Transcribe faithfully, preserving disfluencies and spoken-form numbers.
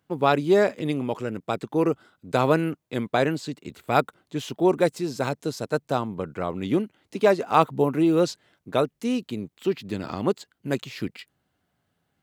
واریاہ اِننٛگ مۄکلنہٕ پتہٕ کوٚر دہون ایمپایرن سۭتۍ اتفاق زِ سکور گژھِ زٕ ہتھ تہٕ ستتھ تام بٕڈراونہٕ یُن تِکیٛازِ اکھ بونڈری ٲس غلطی کِنۍ ژُچ دِنہٕ آمٕژ، نہٕ کہِ شُچ۔